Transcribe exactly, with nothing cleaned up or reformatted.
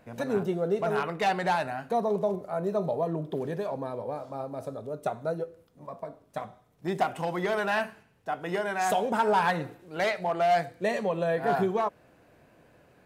ซึ่งจริงๆวันนี้ปัญหามันแก้ไม่ได้นะก็ต้องต้องอันนี้ต้องบอกว่าลุงตู่ที่ได้ออกมาบอกว่ามามาสนับสนุนว่าจับได้เยอะมาจับนี่จับโชว์ไปเยอะเลยนะจับไปเยอะเลยนะสองพันลายเละหมดเลยเละหมดเลยก็คือว่า